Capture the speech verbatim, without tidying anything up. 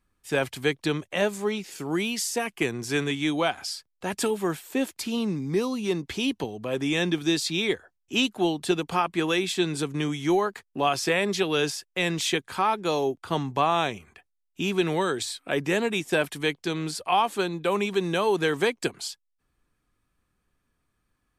theft victim every three seconds in the U S. That's over fifteen million people by the end of this year, equal to the populations of New York, Los Angeles, and Chicago combined. Even worse, identity theft victims often don't even know they're victims.